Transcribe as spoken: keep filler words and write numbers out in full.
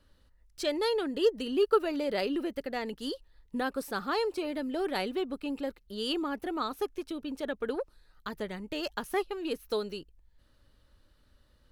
చెన్నై నుండి ఢిల్లీకు వెళ్ళే రైలు వెతకడానికి నాకు సహాయం చేయడంలో రైల్వే బుకింగ్ క్లర్క్ ఏ మాత్రం ఆసక్తి చూపించనప్పుడు అతడంటే అసహ్యం వేస్తోంది.